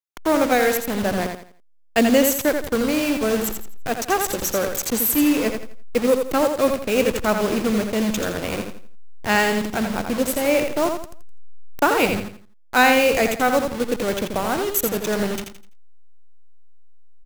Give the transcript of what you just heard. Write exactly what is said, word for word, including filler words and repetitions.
coronavirus pandemic. And this trip for me was a test of sorts to see if, if it felt okay to travel even within Germany. And I'm happy to say it felt fine. I, I traveled with the Deutsche Bahn, so the German